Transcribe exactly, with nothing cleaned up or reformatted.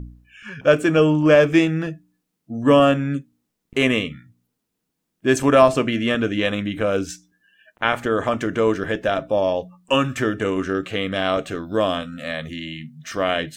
That's an eleven-run inning. This would also be the end of the inning because after Hunter Dozier hit that ball, Hunter Dozier came out to run, and he tried